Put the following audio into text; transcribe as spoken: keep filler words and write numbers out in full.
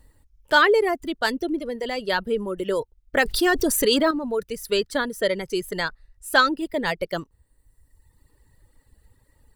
కాళరాత్రి పంతొమ్మిది వందల యాభై మూడులో ప్రఖ్యాతు శ్రీరామమూర్తి స్వేచ్ఛానుసరణ చేసిన సాంఘిక నాటకం.